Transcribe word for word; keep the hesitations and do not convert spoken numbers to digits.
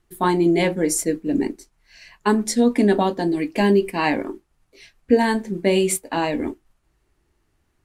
find in every supplement. I'm talking about an organic iron, plant-based iron.